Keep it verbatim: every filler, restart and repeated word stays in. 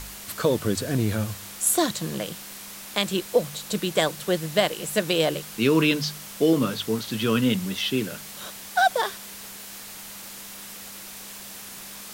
culprit, anyhow. Certainly. And he ought to be dealt with very severely. The audience almost wants to join in with Sheila. Mother!